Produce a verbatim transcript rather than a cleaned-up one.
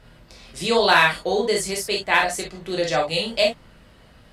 Violar ou desrespeitar a sepultura de alguém é